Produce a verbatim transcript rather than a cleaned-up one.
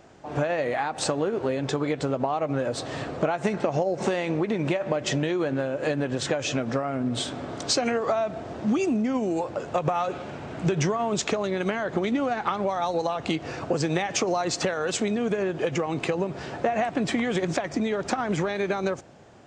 Pay, absolutely, until we get to the bottom of this. But I think the whole thing, we didn't get much new in the in the discussion of drones. Senator, uh, we knew about the drones killing in America. We knew Anwar al-Awlaki was a naturalized terrorist. We knew that a drone killed him. That happened two years ago. In fact, the New York Times ran it on their